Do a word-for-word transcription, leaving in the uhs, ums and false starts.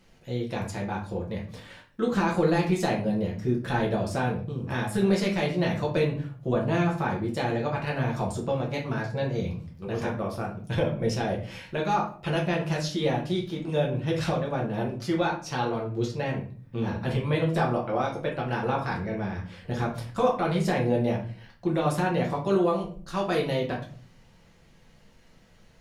ไอ้การใช้บาร์โค้ดเนี่ยลูกค้าคนแรกที่จ่ายเงินเนี่ยคือไคลด์ดอลสันอ่าซึ่งไม่ใช่ใครที่ไหนเขาเป็นหัวหน้าฝ่ายวิจัยแล้วก็พัฒนาของซูเปอร์มาร์เก็ตมาร์ชนั่นเองนะครับดอลสันไม่ใช่แล้วก็พนักงานแคชเชียร์ที่คิดเงินให้เขาในวันนั้นชื่อว่าชาลอนบูชแนนอ่าอันนี้ไม่ต้องจำหรอกแต่ว่าก็เป็นตำนานเล่าขานกันมานะครับเขาบอกตอนที่จ่ายเงินเนี่ยคุณดอลสันเนี่ยเขาก็ล้วงเข้าไปใน